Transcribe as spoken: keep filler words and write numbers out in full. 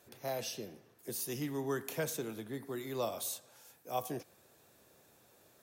Passion. It's the Hebrew word chesed or the Greek word elos. Often